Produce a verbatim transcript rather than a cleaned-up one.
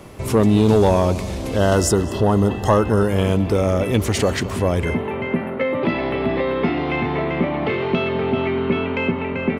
from Unilog as their deployment partner and uh, infrastructure provider.